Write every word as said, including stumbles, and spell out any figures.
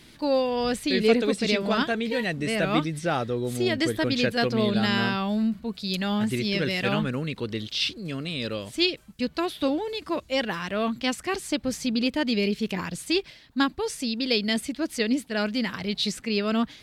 Sì, il fatto questi cinquanta milioni ha destabilizzato vero? comunque sì, ha destabilizzato il una, un pochino. Addirittura sì, è vero. Il fenomeno unico del cigno nero. Sì, piuttosto unico e raro, che ha scarse possibilità di verificarsi, ma possibile in situazioni straordinarie, ci scrivono.